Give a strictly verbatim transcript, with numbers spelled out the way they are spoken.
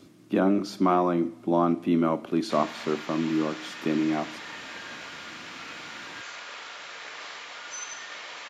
Young, smiling, blonde female police officer from New York standing out.